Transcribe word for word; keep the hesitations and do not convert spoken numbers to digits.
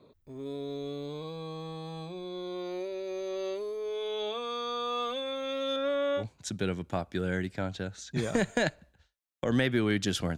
It's a bit of a popularity contest. Yeah. Or maybe we just weren't